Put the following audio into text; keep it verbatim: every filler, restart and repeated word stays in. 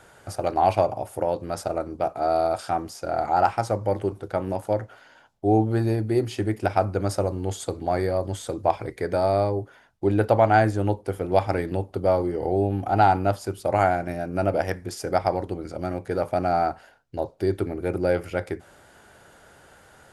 مثلا عشر أفراد مثلا بقى خمسة، على حسب برضو انت كام نفر. وبيمشي بيك لحد مثلا نص المية، نص البحر كده. و- واللي طبعا عايز ينط في البحر ينط بقى ويعوم. أنا عن نفسي بصراحة يعني إن أنا بحب السباحة برضو من زمان وكده، فأنا نطيته من غير لايف جاكيت.